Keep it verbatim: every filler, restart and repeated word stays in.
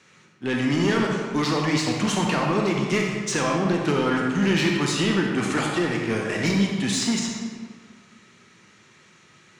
L'aluminium, aujourd'hui, ils sont tous en carbone et l'idée, c'est vraiment d'être le plus léger possible, de flirter avec la limite de six.